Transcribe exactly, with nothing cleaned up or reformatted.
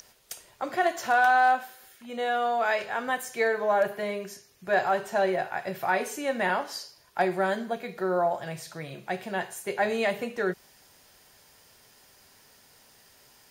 I'm kind of tough, you know, I, I'm not scared of a lot of things, but I'll tell you, if I see a mouse, I run like a girl and I scream. I cannot stay. I mean, I think there are